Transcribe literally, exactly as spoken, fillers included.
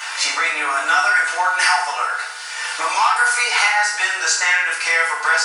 She bring you another important health alert. Mammography has been the standard of care for breast